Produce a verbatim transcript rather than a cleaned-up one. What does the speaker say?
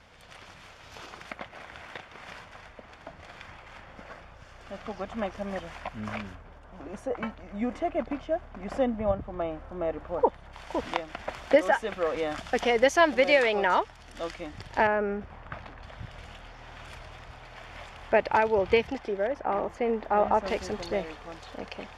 I forgot my camera. Mm-hmm. So you take a picture, you send me one for my for my report. Cool. Cool. Yeah. This are several, yeah. Okay, this I'm videoing now. Okay. Um but I will definitely, Rose, I'll send I'll I'll take some today. Okay.